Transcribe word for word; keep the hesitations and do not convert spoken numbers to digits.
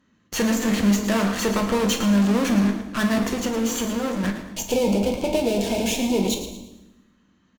Все на своих местах, все по полочкам разложено. Она ответила серьезно, строго, как подобает хорошей девочке.